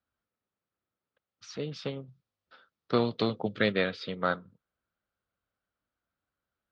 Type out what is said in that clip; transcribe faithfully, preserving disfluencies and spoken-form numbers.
Sim, sim. Tô tô compreendendo sim, mano.